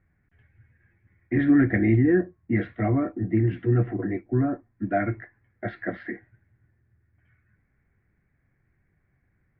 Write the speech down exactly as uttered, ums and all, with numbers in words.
És d'una canella i es troba dins d'una fornícula d'arc escarser.